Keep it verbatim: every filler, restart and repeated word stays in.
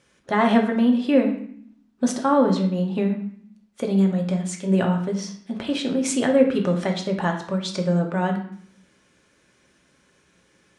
that I have remained here, must always remain here, sitting at my desk in the office and patiently see other people fetch their passports to go abroad.